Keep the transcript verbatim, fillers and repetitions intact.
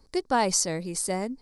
"Goodbye, sir," he said.